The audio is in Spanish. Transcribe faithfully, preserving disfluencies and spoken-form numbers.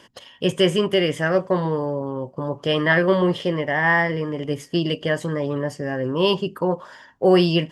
estés interesado como, como que en algo muy general, en el desfile que hacen ahí en la Ciudad de México, o ir